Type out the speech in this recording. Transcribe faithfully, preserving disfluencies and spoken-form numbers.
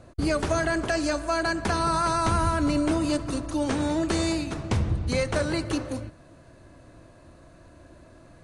ఎవ్వడంట ఎవ్వడంట నిన్ను ఎత్తుకుంది ఏ తల్లికి